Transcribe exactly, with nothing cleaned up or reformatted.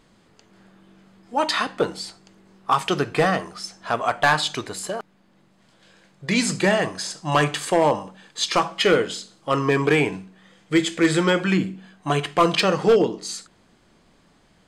What happens after the gangs have attached to the cell? These gangs might form structures on membrane which presumably might puncture holes